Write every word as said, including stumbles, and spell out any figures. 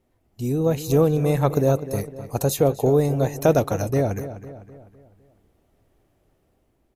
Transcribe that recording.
理由は非常に明白であって、私は講演が下手だからである。